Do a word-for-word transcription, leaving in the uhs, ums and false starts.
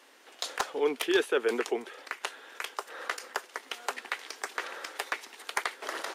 Und hier ist der Wendepunkt.